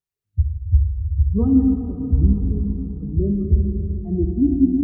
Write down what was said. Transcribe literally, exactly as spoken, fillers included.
Join us for the music, the memories, and the deep